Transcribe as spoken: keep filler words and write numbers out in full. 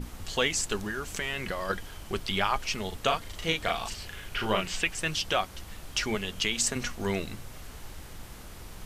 Place the rear fan guard with the optional duct takeoffs to run six inch duct to an adjacent room.